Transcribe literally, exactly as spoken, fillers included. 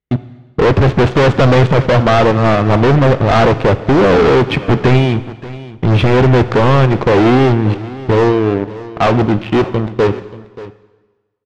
Outras pessoas também são formadas na, na mesma área que a tua, ou tipo tem engenheiro mecânico aí, ou algo do tipo, não sei.